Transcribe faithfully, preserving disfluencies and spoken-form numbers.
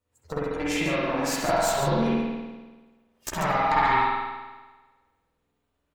ktorý prišiel do mesta z hody a